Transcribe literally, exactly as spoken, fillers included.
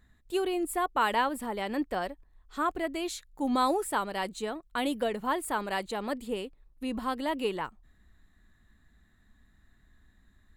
त्युरींचा पाडाव झाल्यानंतर हा प्रदेश कुमाऊ साम्राज्य आणि गढवाल साम्राज्यामध्ये विभागला गेला.